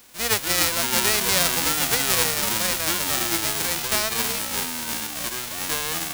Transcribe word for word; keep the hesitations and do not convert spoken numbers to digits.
Dire che l'Accademia, come sapete, ormai è nata da trenta anni,